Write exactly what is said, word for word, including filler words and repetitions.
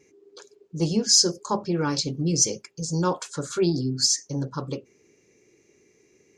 The use of copyrighted music is not for free use in the public.